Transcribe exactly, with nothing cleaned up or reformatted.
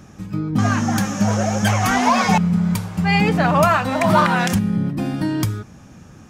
非常好行嘅，好行。